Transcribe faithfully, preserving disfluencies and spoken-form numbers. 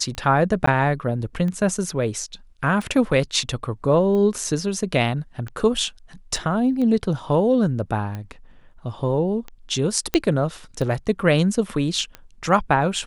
She tied the bag round the princess's waist, after which she took her gold scissors again and cut a tiny little hole in the bag, a hole just big enough to let the grains of wheat drop out